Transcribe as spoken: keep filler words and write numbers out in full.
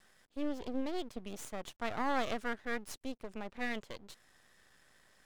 He was admitted to be such by all I ever heard speak of my parentage.